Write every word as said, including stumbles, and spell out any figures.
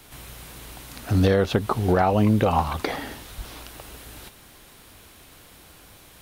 And there's a growling dog.